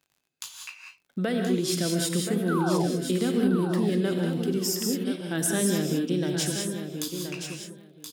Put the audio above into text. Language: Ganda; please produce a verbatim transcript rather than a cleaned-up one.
Bayibuli kitabo kitukuvu nnyo era buli muntu yenna omukristu asaanye abeere nakyo.